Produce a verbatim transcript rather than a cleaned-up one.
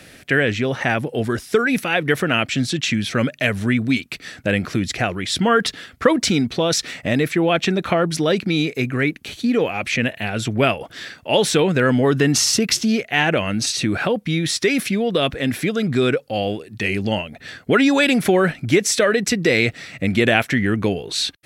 as you'll have over thirty-five different options to choose from every week. That includes Calorie Smart, Protein Plus, and if you're watching the carbs like me, a great keto option as well. Also, there are more than sixty add-ons to help you stay fueled up and feeling good all day long. What are you waiting for? Get started today and get after your goals.